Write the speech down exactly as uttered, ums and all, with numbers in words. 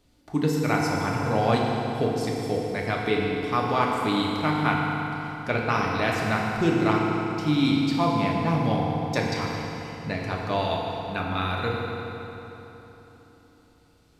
พุทธศักราชสองพันห้าร้อยหกสิบหกนะครับเป็นภาพวาดฟรีพระหัตถ์กระต่ายและสุนัขเพื่อนรักที่ชอบแงนหน้ามองจันฉายนะครับก็นำมา